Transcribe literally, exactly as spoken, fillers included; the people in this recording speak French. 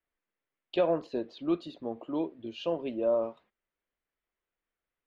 quarante-sept lotissement Clos de Chambriard